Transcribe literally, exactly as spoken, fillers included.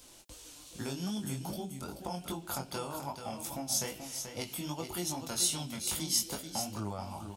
Le nom du groupe Pantocrator en français est une représentation du Christ en gloire.